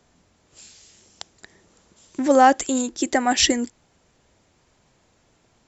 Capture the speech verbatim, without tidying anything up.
влад и никита машинки